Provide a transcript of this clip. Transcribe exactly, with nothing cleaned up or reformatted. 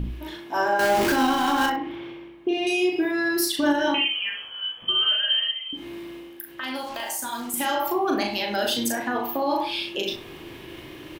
of God. Hebrews twelve. I hope that song is helpful and the hand motions are helpful. If